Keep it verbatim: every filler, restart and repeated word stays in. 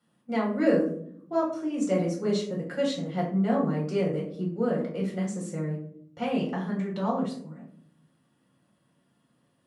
Now Ruth, while pleased at his wish for the cushion, had no idea that he would, if necessary, pay a hundred dollars for it.